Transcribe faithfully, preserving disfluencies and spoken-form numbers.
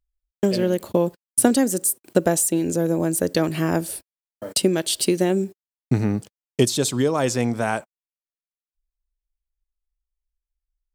It was and, really cool. Sometimes it's the best scenes are the ones that don't have right. too much to them. Mm-hmm. It's just realizing that